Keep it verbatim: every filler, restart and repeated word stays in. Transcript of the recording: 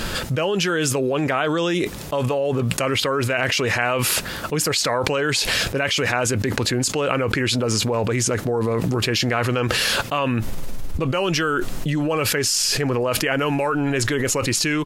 Bellinger is the one guy, really, of all the Dodger starters that actually have, at least their star players, that actually has a big platoon split. I know Peterson does as well, but he's like more of a rotation guy for them. Um, but Bellinger, you want to face him with a lefty. I know Martin is good against lefties too,